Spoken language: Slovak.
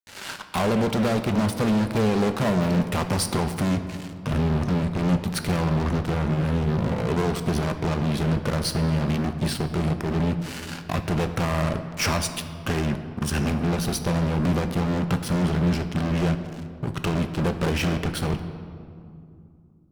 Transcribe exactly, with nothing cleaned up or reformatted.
Alebo teda aj keď nastali nejaké lokálne katastrofy, možno klimatické, ale možno teda obrovské záplavy, zemetrasenia, výbuchy svetových a podobne. A teda tá časť tej zemegule sa stala neobyvateľnou, tak samozrejme, že tí ľudia, ktorí teda prežili, tak sa